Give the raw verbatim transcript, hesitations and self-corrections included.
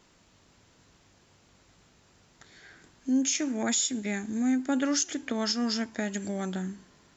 ничего себе моей подружки тоже уже пять года